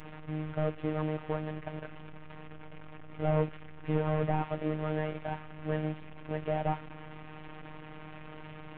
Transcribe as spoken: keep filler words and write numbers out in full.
ก็คิดว่าไม่ควรเหมือนกันนะเราที่เราด่าคนอื่นว่าไงก็เหมือนเหมือนแกเรา